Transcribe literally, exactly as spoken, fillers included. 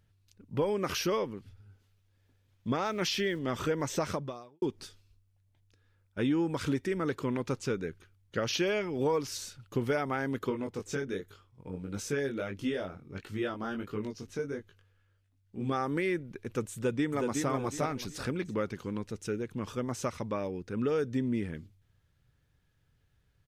בואו נחשוב, מה האנשים מאחרי מסך הבערות היו מחליטים על עקרונות הצדק? כאשר רולס קובע מהם עקרונות הצדק, או מנסה להגיע לקביעה מהם עקרונות הצדק, הוא מעמיד את הצדדים למשא ומתן שצריכים לקבוע את עקרונות הצדק מאחרי מסך הבערות. הם לא יודעים מי הם.